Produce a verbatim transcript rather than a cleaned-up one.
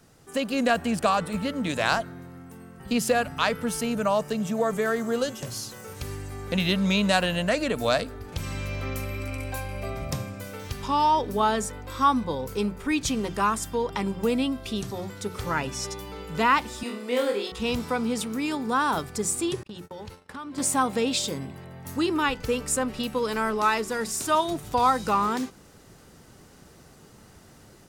thinking that these gods, he didn't do that. He said, I perceive in all things you are very religious. And he didn't mean that in a negative way. Paul was humble in preaching the gospel and winning people to Christ. That humility came from his real love to see people come to salvation. We might think some people in our lives are so far gone,